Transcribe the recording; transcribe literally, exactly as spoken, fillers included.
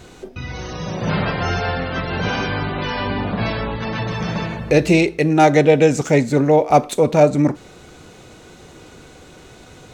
أتي إن جدد زخيزلو أبصوتا زمر